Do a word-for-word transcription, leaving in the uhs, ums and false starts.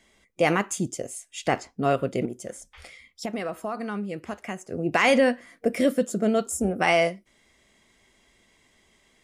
Dermatitis statt Neurodermitis. Ich habe mir aber vorgenommen, hier im Podcast irgendwie beide Begriffe zu benutzen, weil